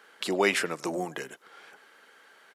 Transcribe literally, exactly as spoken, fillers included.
evacuation of the wounded.